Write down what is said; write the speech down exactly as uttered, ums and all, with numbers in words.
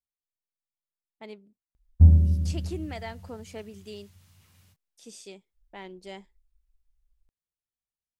Hani çekinmeden konuşabildiğin kişi bence.